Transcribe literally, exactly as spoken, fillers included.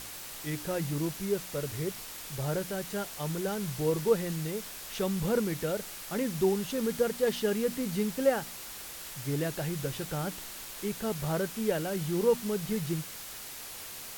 एका युरोपीय स्पर्धेत भारताच्या अमलान बोर्गोहेनने शंभर मीटर आणि दोनशे मीटरच्या शर्यती जिंकल्या. गेल्या काही दशकांत एका भारतीयाला युरोपमध्ये जिंक